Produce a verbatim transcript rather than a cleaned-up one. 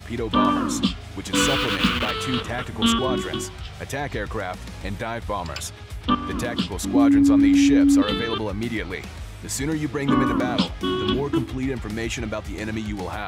torpedo bombers, which is supplemented by two tactical squadrons, attack aircraft, and dive bombers. The tactical squadrons on these ships are available immediately. The sooner you bring them into battle, the more complete information about the enemy you will have.